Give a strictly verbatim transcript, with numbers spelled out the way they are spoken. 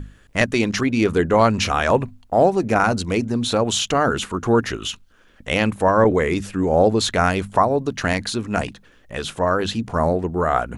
At the entreaty of their dawn-child, all the gods made themselves stars for torches, and far away through all the sky followed the tracks of night, as far as he prowled abroad.